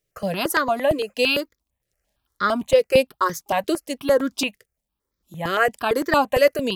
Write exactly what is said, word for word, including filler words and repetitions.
खरेंच आवडलो न्ही केक? आमचे केक आसतातूच तितले रुचीक. याद काडीत रावतले तुमी.